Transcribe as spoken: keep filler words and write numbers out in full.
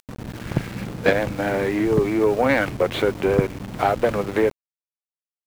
then uh, you, you'll win. But said, uh, I've been with the Vietnam